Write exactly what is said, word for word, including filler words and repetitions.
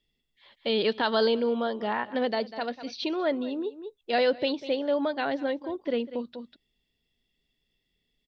É, eu tava lendo um mangá, na verdade, tava assistindo um anime, e aí eu pensei em ler o mangá, mas não encontrei em português.